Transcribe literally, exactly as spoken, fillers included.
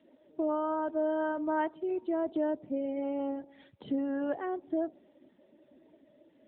For the mighty judge appear to answer